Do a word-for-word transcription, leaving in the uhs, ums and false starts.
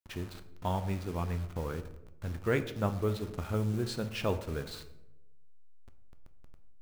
armies of unemployed, and great numbers of the homeless and shelterless.